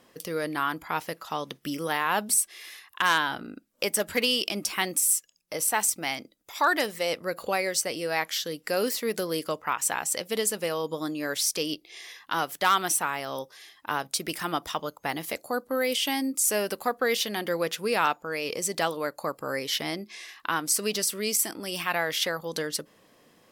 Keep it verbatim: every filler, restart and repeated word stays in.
through a nonprofit called B Labs. Um, it's a pretty intense assessment. Part of it requires that you actually go through the legal process, if it is available in your state of domicile, uh, to become a public benefit corporation. So the corporation under which we operate is a Delaware corporation. Um, so we just recently had our shareholders